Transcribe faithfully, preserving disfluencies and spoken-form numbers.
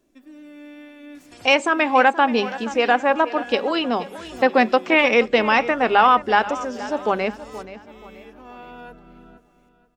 Esa mejora también quisiera hacerla porque, uy, no, te cuento que el tema de tener lavaplatos, eso se pone